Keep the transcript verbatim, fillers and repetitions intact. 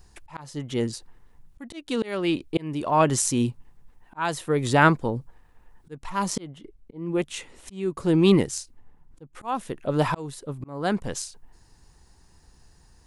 passages, particularly in the Odyssey, as, for example, the passage in which Theoclymenus, the prophet of the house of Melampus,